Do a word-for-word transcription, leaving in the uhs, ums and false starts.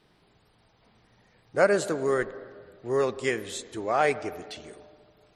Not as the word world gives do I give it to you.